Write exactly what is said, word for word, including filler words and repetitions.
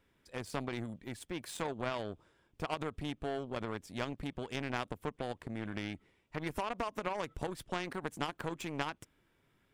as somebody who speaks so well to other people, whether it's young people in and out the football community. Have you thought about that at all, like post-playing career? If it's not coaching, not